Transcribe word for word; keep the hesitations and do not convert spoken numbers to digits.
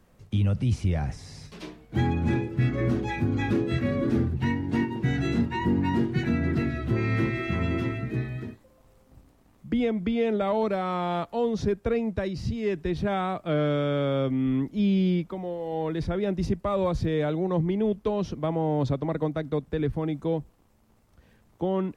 y noticias. Bien, bien, la hora once treinta y siete ya, eh, y como les había anticipado hace algunos minutos, vamos a tomar contacto telefónico con